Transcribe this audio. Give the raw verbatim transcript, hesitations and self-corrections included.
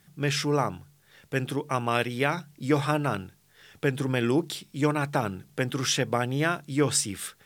Meșulam, pentru Amaria, Iohanan, pentru Meluchi, Ionatan, pentru Șebania, Iosif,